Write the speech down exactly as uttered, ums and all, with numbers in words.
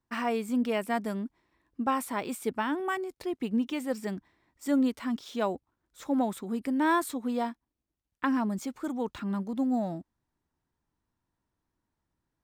गाहाय जिंगाया जादों बासआ इसेबांमानि ट्रेफिकनि गेजेरजों जोंनि थांखिआव समाव सौहैगोन ना सौहैआ। आंहा मोनसे फोर्बोआव थांनांगौ दङ।